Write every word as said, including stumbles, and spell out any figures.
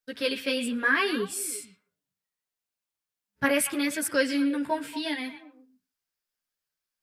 do que ele fez e mais, parece que nessas coisas a gente não confia, né?